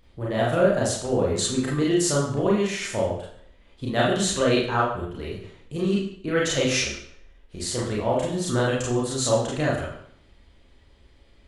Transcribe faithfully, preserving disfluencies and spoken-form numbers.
Whenever, as boys, we committed some boyish fault, he never displayed outwardly any irritation. He simply altered his manner towards us altogether.